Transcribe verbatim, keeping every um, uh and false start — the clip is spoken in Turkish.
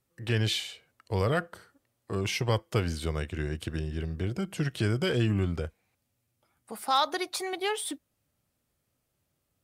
geniş olarak Şubat'ta vizyona giriyor iki bin yirmi birde. Türkiye'de de Eylül'de. Bu Father için mi diyoruz?